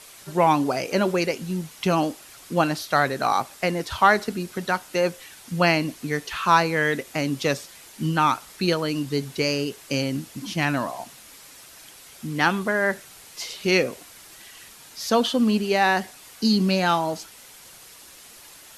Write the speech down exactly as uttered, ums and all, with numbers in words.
wrong way, in a way that you don't want to start it off. And it's hard to be productive when you're tired and just not feeling the day in general. Number two, social media, emails,